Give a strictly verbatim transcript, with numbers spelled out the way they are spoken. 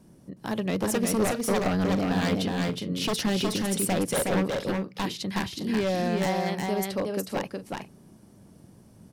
I don't know, there's obviously a lot going on in their marriage, marriage and she was trying to do things to save it or, or Ashton Ashton yeah, yeah. Um, and there was talk, there was talk of like